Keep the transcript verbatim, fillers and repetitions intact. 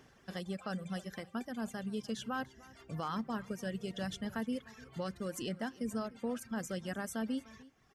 بقیه کانون‌های خدمت رضوی کشور و برگزاری جشن قدیر با توزیع ده هزار پرس غذای رضوی